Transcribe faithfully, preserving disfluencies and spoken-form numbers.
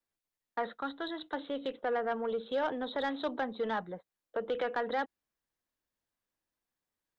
Els costos específics de la demolició no seran subvencionables, tot i que caldrà